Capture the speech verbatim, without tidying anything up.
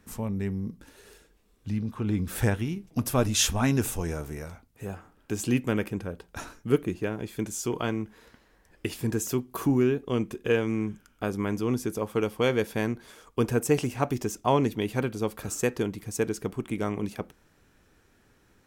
von dem lieben Kollegen Ferry, und zwar die Schweinefeuerwehr. Ja, das Lied meiner Kindheit. Wirklich, ja. Ich finde es so ein, ich finde es so cool und ähm, also mein Sohn ist jetzt auch voll der Feuerwehrfan und tatsächlich habe ich das auch nicht mehr. Ich hatte das auf Kassette und die Kassette ist kaputt gegangen und ich habe